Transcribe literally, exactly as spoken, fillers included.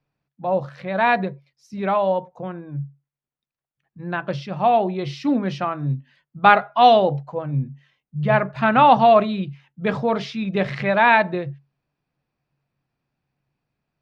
با خرد سیراب کن، نقشه های شومشان بر آب کن. گر پناه آری به خورشید خرد،